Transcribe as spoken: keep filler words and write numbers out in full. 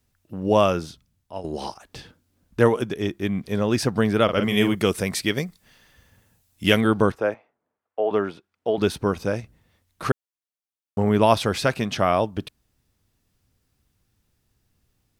was a lot. There, and, and Elisa brings it up. I mean, it would go Thanksgiving, younger birthday, older's oldest birthday. When we lost our second child,